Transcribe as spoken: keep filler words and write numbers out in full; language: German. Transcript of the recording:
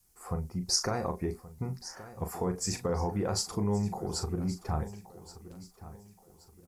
von Deep Sky Objekten erfreut sich bei Hobbyastronomen großer Beliebtheit.